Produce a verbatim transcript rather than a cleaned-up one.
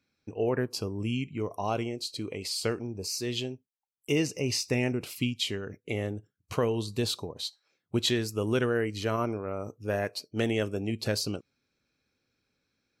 in order to lead your audience to a certain decision is a standard feature in prose discourse, which is the literary genre that many of the New Testament